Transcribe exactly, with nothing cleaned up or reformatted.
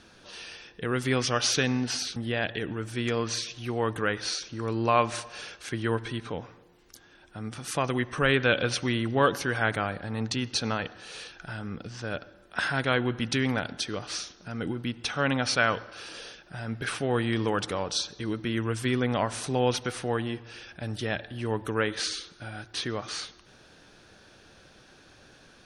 It reveals our sins, yet it reveals your grace, your love for your people. Um, Father, we pray that as we work through Haggai, and indeed tonight, um, that Haggai would be doing that to us. Um, it would be turning us out um, before you, Lord God. It would be revealing our flaws before you, and yet your grace uh, to us.